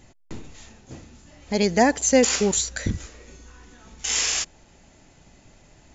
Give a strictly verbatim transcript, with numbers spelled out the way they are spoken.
редакция курск